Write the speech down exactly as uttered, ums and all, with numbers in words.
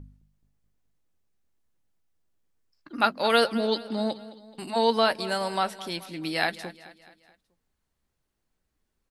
Bak orada Muğla, Muğla inanılmaz keyifli bir yer. Çok